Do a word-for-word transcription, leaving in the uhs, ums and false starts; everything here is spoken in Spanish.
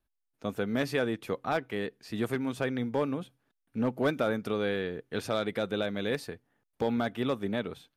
Entonces Messi ha dicho, ah, que si yo firmo un signing bonus, no cuenta dentro del salary cap de la M L S. Ponme aquí los dineros.